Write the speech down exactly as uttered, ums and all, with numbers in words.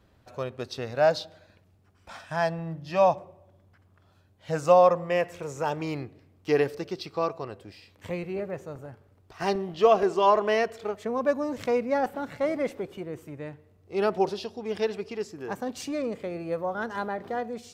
کنید به چهرش. پنجاه هزار متر زمین گرفته که چیکار کنه توش؟ خیریه بسازه. پنجاه هزار متر. شما بگوین خیریه اصلا خیرش به کی رسیده؟ این هم پرسش خوبی. این خیرش به کی رسیده؟ اصلا چیه این خیریه؟ واقعا عملکردش